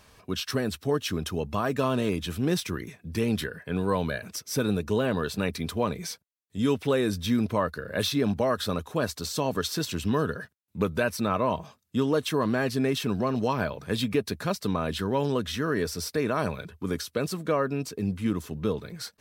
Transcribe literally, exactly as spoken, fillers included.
which transports you into a bygone age of mystery, danger, and romance set in the glamorous nineteen twenties. You'll play as June Parker as she embarks on a quest to solve her sister's murder. But that's not all. You'll let your imagination run wild as you get to customize your own luxurious estate island with expensive gardens and beautiful buildings.